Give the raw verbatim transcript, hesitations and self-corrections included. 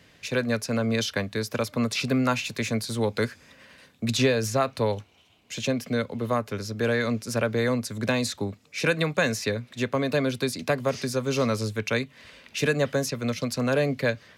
średnia cena mieszkań to jest teraz ponad siedemnaście tysięcy złotych, gdzie za to przeciętny obywatel zarabiający w Gdańsku średnią pensję, gdzie pamiętajmy, że to jest i tak wartość zawyżona zazwyczaj, średnia pensja wynosząca na rękę